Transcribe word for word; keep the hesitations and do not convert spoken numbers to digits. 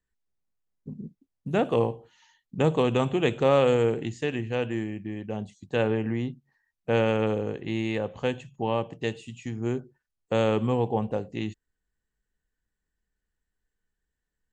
D'accord. D'accord. Dans tous les cas, euh, essaie déjà de, de- d'en discuter avec lui. Euh, et après, tu pourras peut-être, si tu veux, euh, me recontacter.